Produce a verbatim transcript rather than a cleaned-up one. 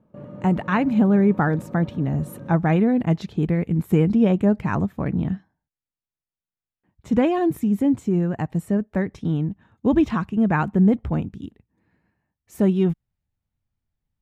And I'm Hillary Barnes Martinez, a writer and educator in San Diego, California. Today on Season two, Episode thirteen, we'll be talking about the midpoint beat. So you've